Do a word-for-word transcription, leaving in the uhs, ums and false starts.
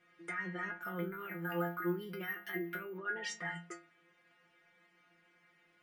Dada al nord de la cruïlla en prou bon estat.